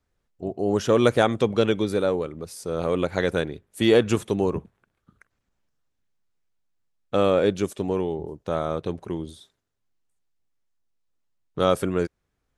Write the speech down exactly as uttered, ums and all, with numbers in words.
و- ومش هقول لك يا عم توب جان الجزء الاول، بس هقول لك حاجه تانية، في ايدج اوف تومورو. اه ايدج اوف تومورو بتاع توم كروز. اه فيلم لذيذ.